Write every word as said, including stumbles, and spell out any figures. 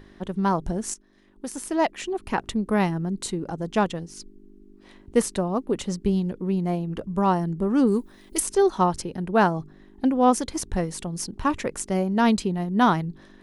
of Malpas was the selection of Captain Graham and two other judges. This dog, which has been renamed Brian Boru, is still hearty and well, and was at his post on Saint Patrick's Day nineteen oh nine,